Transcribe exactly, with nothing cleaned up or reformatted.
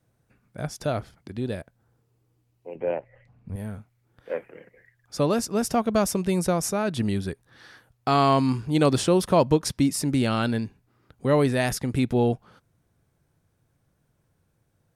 That's tough to do that. No doubt. Yeah. Definitely. So let's let's talk about some things outside your music. Um, you know, the show's called Books, Beats, and Beyond, and we're always asking people